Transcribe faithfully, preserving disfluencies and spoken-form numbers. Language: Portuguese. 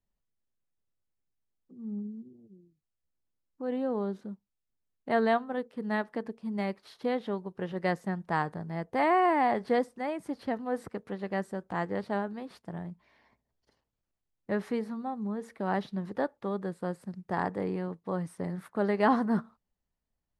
Hum, curioso. Eu lembro que na época do Kinect tinha jogo pra jogar sentada, né? Até Just Dance tinha música pra jogar sentada, eu achava meio estranho. Eu fiz uma música, eu acho, na vida toda só sentada e eu, pô, isso aí não ficou legal não.